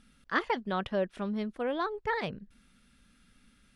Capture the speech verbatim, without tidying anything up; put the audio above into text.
I have not heard from him for a long time.